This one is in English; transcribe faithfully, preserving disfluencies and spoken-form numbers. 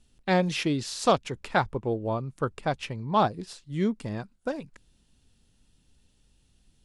And she's such a capital one for catching mice you can't think.